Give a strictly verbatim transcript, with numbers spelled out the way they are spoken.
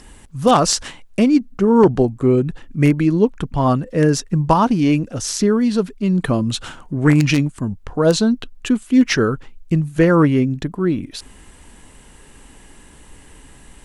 Thus, any durable good may be looked upon as embodying a series of incomes ranging from present to future in varying degrees.